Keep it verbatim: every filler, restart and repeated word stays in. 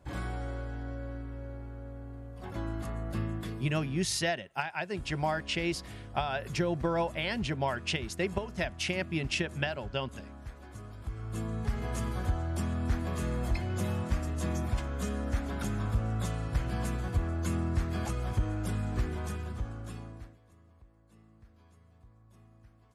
You know, you said it. I, I think Ja'Marr Chase, uh, Joe Burrow and Ja'Marr Chase, they both have championship medal, don't they?